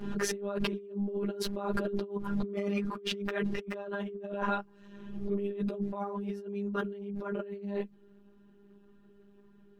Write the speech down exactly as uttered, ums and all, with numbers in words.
सेवा के लिए बोनस पाकर तो मेरी खुशी का ठिकाना ही न रहा। मेरे तो पाँव ही जमीन पर नहीं पड़ रहे हैं।